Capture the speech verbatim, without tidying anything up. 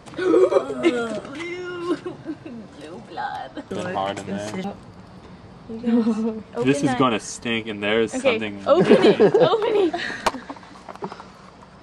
Blue. Blue blood. Been hard in there. This is gonna stink, and there's okay, something. Open it. Open it.